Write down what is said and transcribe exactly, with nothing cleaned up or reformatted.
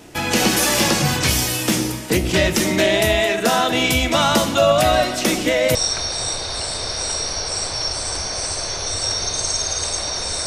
Ik geef u meer dan iemand ooit gegeven.